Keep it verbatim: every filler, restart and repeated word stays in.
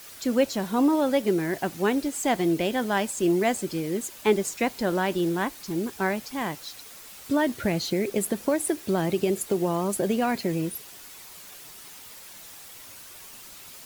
to which a homooligomer of one to seven beta-lysine residues and a streptolidine lactam are attached. Blood pressure is the force of blood against the walls of the arteries.